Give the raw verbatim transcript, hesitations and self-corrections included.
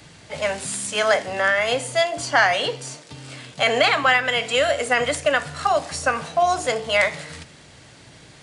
And seal it nice and tight. And then what I'm going to do is I'm just going to poke some holes in here